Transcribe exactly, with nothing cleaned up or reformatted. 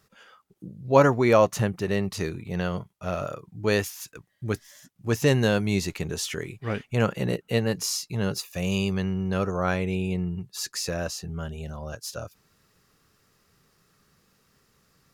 what are we all tempted into, you know, uh, with, with, within the music industry, right? You know, and it, and it's, you know, it's fame and notoriety and success and money and all that stuff.